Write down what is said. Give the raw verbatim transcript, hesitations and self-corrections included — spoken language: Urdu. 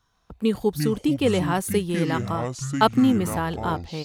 اپنی خوبصورتی کے لحاظ سے یہ علاقہ اپنی مثال آپ ہے۔